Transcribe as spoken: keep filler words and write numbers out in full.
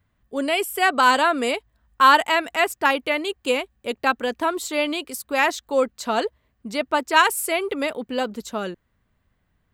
उन्नैस सए बारह मे आरएमएस टाइटैनिक केँ एकटा प्रथम श्रेणीक स्क्वैश कोर्ट छल जे पचास सेंटमे उपलब्ध छल।